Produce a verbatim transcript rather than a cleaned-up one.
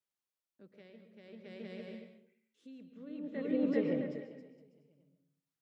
Okay, okay, okay. He breathed into him.